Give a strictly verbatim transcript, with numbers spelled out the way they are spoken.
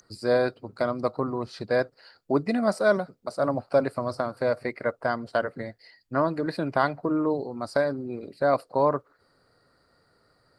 الذات والكلام ده كله والشتات، واديني مسألة مسألة مختلفة مثلا فيها فكرة بتاع مش عارف ايه، انما ما تجيبليش الامتحان كله مسائل فيها افكار.